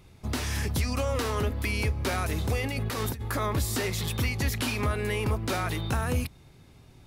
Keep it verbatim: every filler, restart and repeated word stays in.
You don't wanna be about it when it comes to conversations. Please just keep my name about it. I